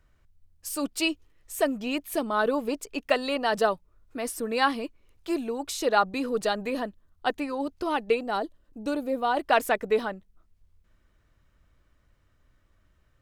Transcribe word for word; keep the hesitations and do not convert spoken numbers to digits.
ਸੂਚੀ ਸੰਗੀਤ ਸਮਾਰੋਹ ਵਿੱਚ ਇਕੱਲੇ ਨਾ ਜਾਓ। ਮੈਂ ਸੁਣਿਆ ਹੈ ਕੀ ਲੋਕ ਸ਼ਰਾਬੀ ਹੋ ਜਾਂਦੇ ਹਨ ਅਤੇ ਉਹ ਤੁਹਾਡੇ ਨਾਲ ਦੁਰਵਿਵਹਾਰ ਕਰ ਸਕਦੇ ਹਨ।